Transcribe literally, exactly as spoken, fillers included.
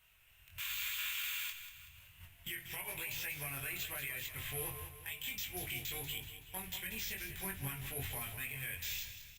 You've probably seen one of these radios before, a Kids walkie-talkie on twenty-seven point one four five megahertz.